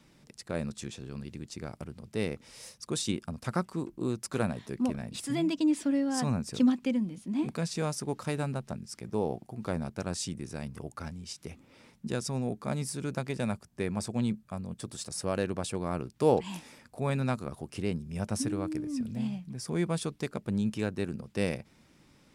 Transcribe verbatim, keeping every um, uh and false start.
地下への駐車場の入り口があるので少しあの高く作らないといけないんですね。もう必然的にそれは決まってるんですね。昔はそこ階段だったんですけど今回の新しいデザインで丘にしてじゃあその丘にするだけじゃなくて、まあ、そこにあのちょっとした座れる場所があると公園の中がこう綺麗に見渡せるわけですよね。でそういう場所ってやっぱ人気が出るので